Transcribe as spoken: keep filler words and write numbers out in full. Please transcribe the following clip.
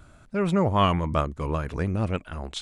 There was no harm about Golightly, not an ounce.